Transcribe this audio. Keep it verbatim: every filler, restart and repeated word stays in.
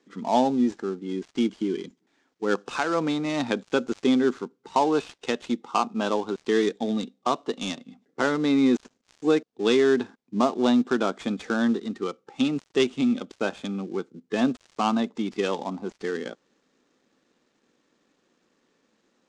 from AllMusic Review, Steve Huey, where Pyromania had set the standard for polished, catchy pop metal hysteria only up the ante. Pyromania's slick, layered, Mutt-Lange production turned into a painstaking obsession with dense sonic detail on hysteria.